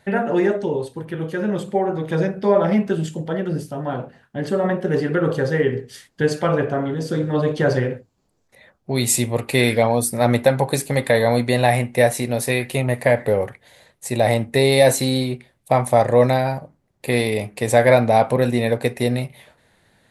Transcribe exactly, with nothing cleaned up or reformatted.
general odia a todos, porque lo que hacen los pobres, lo que hacen toda la gente, sus compañeros está mal. A él solamente le sirve lo que hace él. Entonces, parce, también estoy, no sé qué hacer. Uy, sí, porque digamos, a mí tampoco es que me caiga muy bien la gente así, no sé quién me cae peor. Si la gente así fanfarrona que, que es agrandada por el dinero que tiene,